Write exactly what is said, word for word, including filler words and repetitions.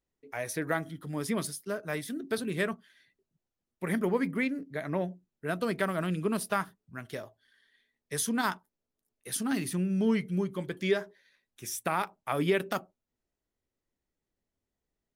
a ese ranking. Como decimos, es la, la edición de peso ligero. Por ejemplo, Bobby Green ganó, Renato Moicano ganó y ninguno está rankeado. Es una, es una división muy, muy competida que está abierta